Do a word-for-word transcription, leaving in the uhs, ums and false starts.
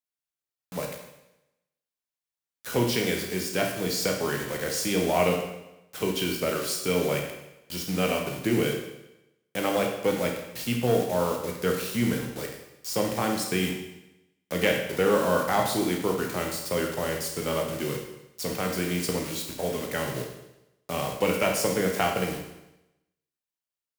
like coaching is, is definitely separated. Like I see a lot of coaches that are still like just nut up and do it. And I'm like, but like people are like, they're human. Like sometimes they, again, there are absolutely appropriate times to tell your clients to nut up and do it. Sometimes they need someone to just hold them accountable. Uh, but if that's something that's happening